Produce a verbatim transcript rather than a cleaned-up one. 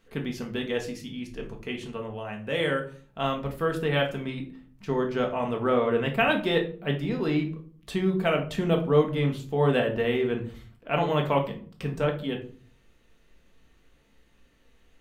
Could be some big S E C East implications on the line there. Um, but first they have to meet Georgia on the road. And they kind of get, ideally, two kind of tune-up road games for that, Dave. And I don't want to call Kentucky a